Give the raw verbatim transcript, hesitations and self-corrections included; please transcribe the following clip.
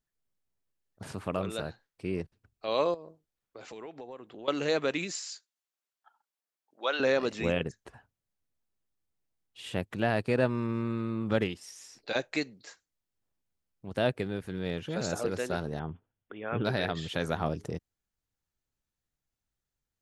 في فرنسا ولا اكيد. اه، ما في اوروبا برضه، ولا هي باريس ولا هي مدريد؟ وارد. شكلها كده م- باريس. متأكد؟ متأكد مية في المية. مش مش كده عايز الأسئلة تحاول السهلة تاني؟ دي يا عم. يا عم لا يا عم، مش ماشي يا عايز عم. احاول تاني.